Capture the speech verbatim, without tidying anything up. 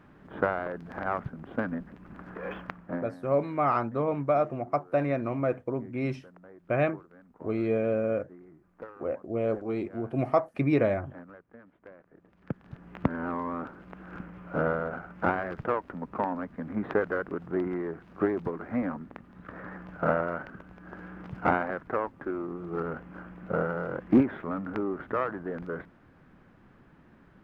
ساعد هاوس اند سينيت. بس هم عندهم بقى طموحات تانية ان هم يدخلوا الجيش، فاهم؟ و... و... و... و... وطموحات كبيرة يعني. Now, uh, uh, I have talked to McCormick and he said that would be agreeable to him. Uh, I have talked to uh, uh, Eastland, who started the investigation.